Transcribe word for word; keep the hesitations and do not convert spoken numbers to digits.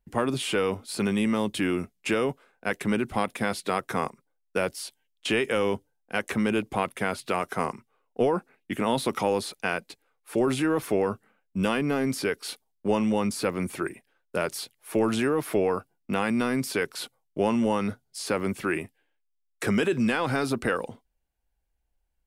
part of the show, send an email to joe at committed podcast dot com. That's J O at committed podcast dot com. Or you can also call us at four oh four, nine nine six, one one seven three. That's four oh four, nine nine six, one one seven three. Committed now has apparel.